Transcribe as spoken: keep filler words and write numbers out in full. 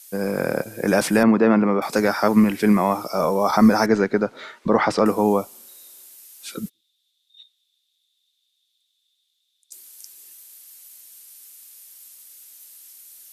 آه، الافلام، ودايما لما بحتاج احمل فيلم او او احمل حاجه زي كده بروح اساله هو. ف-